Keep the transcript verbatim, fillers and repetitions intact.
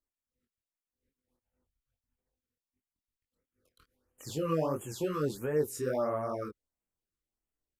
Ci sono, ci sono in Svezia